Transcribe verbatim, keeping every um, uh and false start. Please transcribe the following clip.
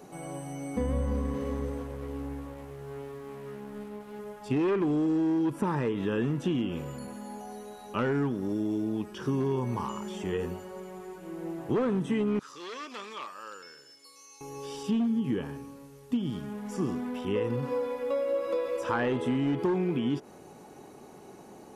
结庐在人境，而无车马喧。问君何能尔？心远地自偏。采菊东篱。